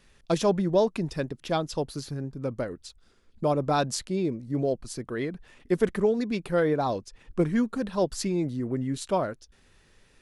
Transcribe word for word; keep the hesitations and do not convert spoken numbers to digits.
I shall be well content if chance helps us into the boat. Not a bad scheme, Eumolpus agreed, if it could only be carried out, but who could help seeing you when you start?